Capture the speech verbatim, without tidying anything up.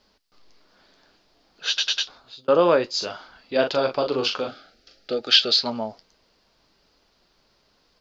Здорово, Итса. Я твоя подружка. Только что сломал.